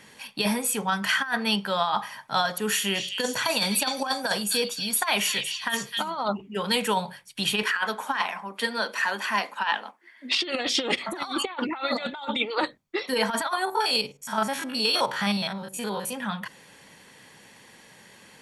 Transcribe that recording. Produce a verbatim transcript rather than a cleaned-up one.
也很喜欢看那个呃，就是跟攀岩相关的一些体育赛事，它有那种比谁爬得快，然后真的爬得太快了。是的，是的，一下子他们就到顶了。对，好像奥运会好像是不是也有攀岩？我记得我经常看。